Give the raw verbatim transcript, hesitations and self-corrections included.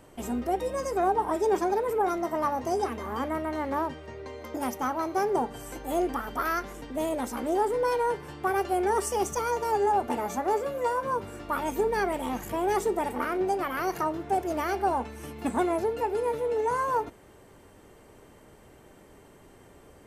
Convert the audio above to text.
Es un pepino de globo. Oye, ¿no saldremos volando con la botella? No, no, no, no, no. La está aguantando el papá de los amigos humanos para que no se salga el globo. Pero eso no es un globo, parece una berenjena súper grande, naranja, un pepinaco. No, no es un pepino, es un globo.